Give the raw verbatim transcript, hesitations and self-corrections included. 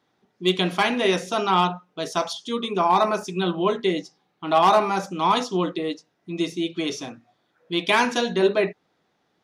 We can find the S N R by substituting the R M S signal voltage and R M S noise voltage in this equation. We cancel del by